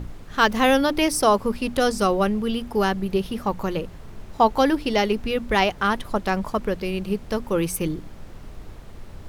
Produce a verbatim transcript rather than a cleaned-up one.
সাধাৰণতে স্বঘোষিত যৱন বুলি কোৱা বিদেশীসকলে সকলো শিলালিপিৰ প্ৰায় আঠ শতাংশ প্ৰতিনিধিত্ব কৰিছিল।